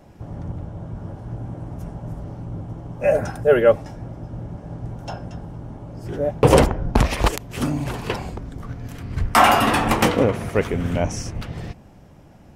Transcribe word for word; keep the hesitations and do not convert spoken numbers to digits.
Yeah, there we go. See that? What a freaking mess.